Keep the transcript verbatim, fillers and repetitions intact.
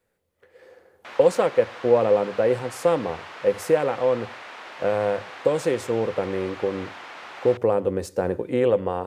Osakepuolella on tätä ihan sama. Eikö siellä on ö, tosi suurta niin kuin kuplaantumista ja niin kuin ilmaa,